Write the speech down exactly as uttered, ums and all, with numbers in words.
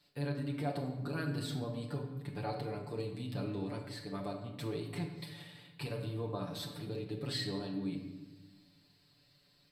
Era dedicato a un grande suo amico, che peraltro era ancora in vita allora, che si chiamava Nick Drake, che era vivo ma soffriva di depressione. Lui